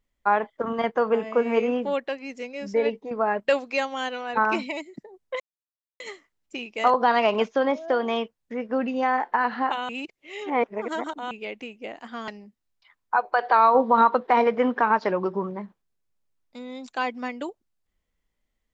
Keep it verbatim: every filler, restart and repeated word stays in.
और तुमने तो बिल्कुल हाय मेरी फोटो खींचेंगे उसमें, दिल की बात। डुबकियां मार मार के। हाँ, ठीक है। और वो गाना गाएंगे, सोने सोने गुड़िया आहा। हाँ हाँ हाँ, ठीक है ठीक है हाँ। अब बताओ, वहां पर पहले दिन कहाँ चलोगे घूमने? हम्म, काठमांडू।